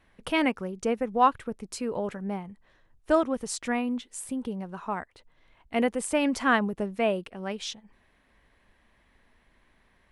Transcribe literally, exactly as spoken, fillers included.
Mechanically, David walked with the two older men, filled with a strange sinking of the heart, and at the same time with a vague elation.